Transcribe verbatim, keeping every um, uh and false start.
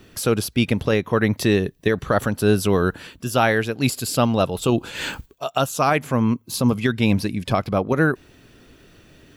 so to speak, and play according to their preferences or desires, at least to some level. So aside from some of your games that you've talked about, what are